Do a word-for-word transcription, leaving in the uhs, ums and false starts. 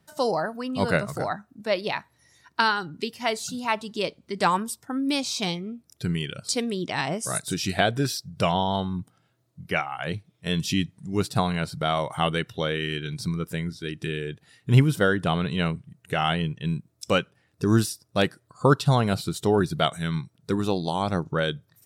Before. We knew okay, it before. Okay. But yeah. Um, because she had to get the Dom's permission. To meet us. To meet us. Right. So she had this Dom guy. And she was telling us about how they played and some of the things they did. And he was very dominant, you know, guy. And, and but there was like her telling us the stories about him. There was a lot of red